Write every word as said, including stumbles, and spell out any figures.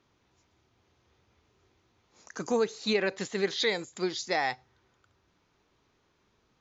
какого хера ты совершенствуешься